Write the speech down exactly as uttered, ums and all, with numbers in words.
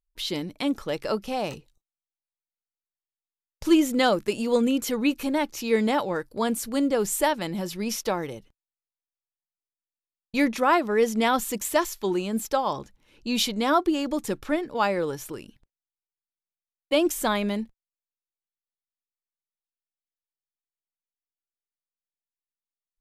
and click OK. Please note that you will need to reconnect to your network once Windows seven has restarted. Your driver is now successfully installed. You should now be able to print wirelessly. Thanks, Simon.